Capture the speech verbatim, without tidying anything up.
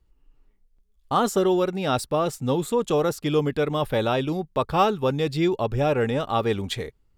આ સરોવરની આસપાસ નવસો ચોરસ કિલોમીટરમાં ફેલાયેલું પખાલ વન્યજીવ અભયારણ્ય આવેલું છે.